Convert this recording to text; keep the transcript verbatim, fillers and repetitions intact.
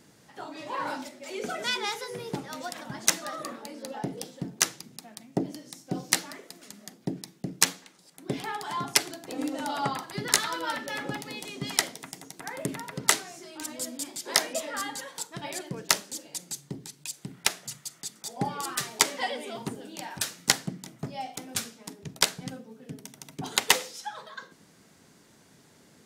That doesn't mean uh, what the question is. Is it spelled the time? How else would it be? Do the other one then when we do this. I already have it. I already have it. No, you're gorgeous. Why? That is awesome. Yeah. Yeah, Emma Buchanan. Emma Buchanan.